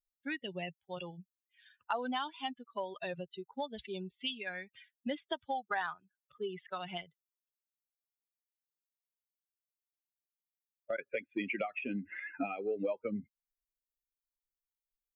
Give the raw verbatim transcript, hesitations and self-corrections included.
through the web portal. I will now hand the call over to Qualifium C E O, Mister Paul Brown. Please go ahead. All right, thanks for the introduction. Uh, warm welcome